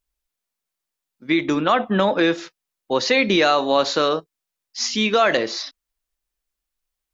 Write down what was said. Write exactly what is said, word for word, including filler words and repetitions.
We do not know if Poseidea was a sea-goddess.